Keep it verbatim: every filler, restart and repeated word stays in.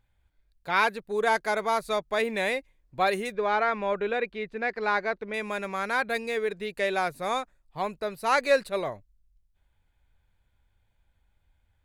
काज पूरा करबासँ पहिनहि बड़ही द्वारा मॉड्यूलर किचनक लागतमे मनमाना ढङ्गे वृद्धि कयलासँ हम तमसा गेल छलहुँ।